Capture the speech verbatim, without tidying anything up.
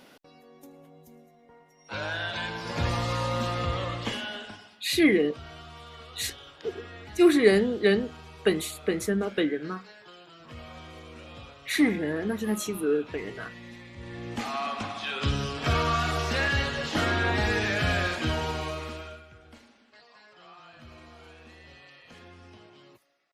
是人，是就是人人本本身吗？本人吗？是人，那是他妻子本人呐、啊。